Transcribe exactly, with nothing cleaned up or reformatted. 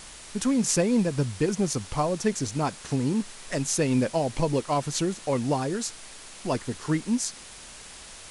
Between saying that the business of politics is not clean and saying that all public officers are liars, like the Cretans,